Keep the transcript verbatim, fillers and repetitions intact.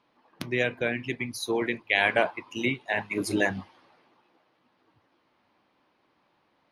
They are currently being sold in Canada, Italy and New Zealand.